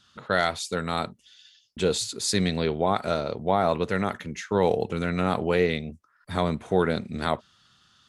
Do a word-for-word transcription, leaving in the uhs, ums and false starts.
crass. They're not just seemingly wi- uh, wild, but they're not controlled, and they're not weighing how important and how